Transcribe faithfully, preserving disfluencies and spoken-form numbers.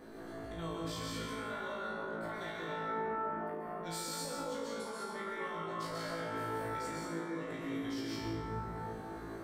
You know, it's just a kind of the soldier was to make it on the track. It's not like you